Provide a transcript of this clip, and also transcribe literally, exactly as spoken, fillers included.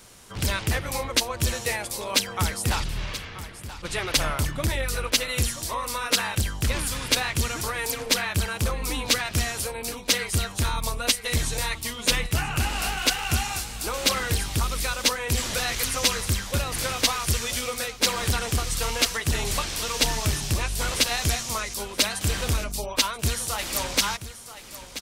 Now everyone report to the dance floor. Alright, stop. Pajama time. Come here, little kitties, on my lap. Guess who's back with a brand new rap? And I don't mean rap as in a new case of child molestation accusation. No words, Papa's got a brand new bag of toys. What else could I possibly do to make noise? I done touched on everything but little boys. That's not a stab at Michael, that's just a metaphor. I'm just psycho. I